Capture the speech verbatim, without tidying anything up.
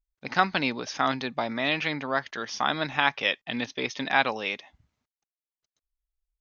The company was founded by Managing Director Simon Hackett and is based in Adelaide.